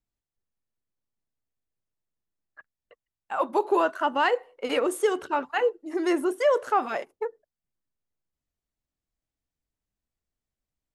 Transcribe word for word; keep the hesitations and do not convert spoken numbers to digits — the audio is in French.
Euh, Beaucoup au travail et aussi au travail, mais aussi au travail.